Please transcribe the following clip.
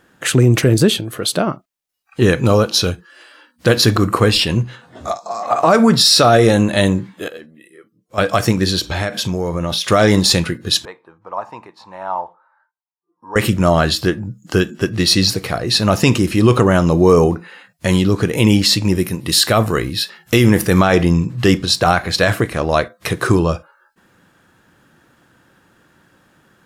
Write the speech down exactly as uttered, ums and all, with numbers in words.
actually in transition for a start? Yeah, no, that's a that's a good question. I would say, and and uh, I, I think this is perhaps more of an Australian-centric perspective, but I think it's now recognised that, that that this is the case. And I think if you look around the world and you look at any significant discoveries, even if they're made in deepest, darkest Africa, like Kakula